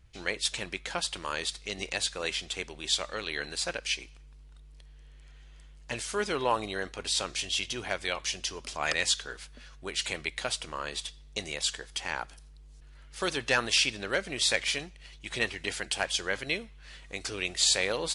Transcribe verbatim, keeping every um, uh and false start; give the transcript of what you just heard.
rates can be customized in the escalation table we saw earlier in the setup sheet. And further along in your input assumptions, you do have the option to apply an S-curve, which can be customized in the S-curve tab. Further down the sheet in the revenue section, you can enter different types of revenue, including sales,